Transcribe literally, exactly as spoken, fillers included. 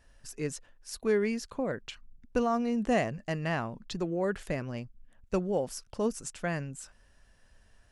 is Squeery's Court, belonging then and now to the Ward family, the wolf's closest friends.